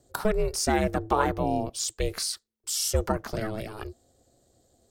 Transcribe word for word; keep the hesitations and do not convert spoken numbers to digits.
couldn't say the Bible speaks super clearly on.